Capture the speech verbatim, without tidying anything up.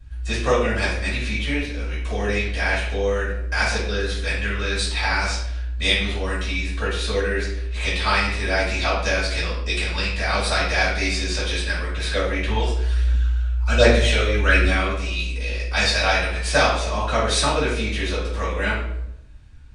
This program has many features of reporting, dashboard, asset list, vendor list, tasks, manuals, warranties, purchase orders. It can tie into the I T help desk. It can link to outside databases such as network discovery tools. I'd like to show you right now the asset item itself. So I'll cover some of the features of the program.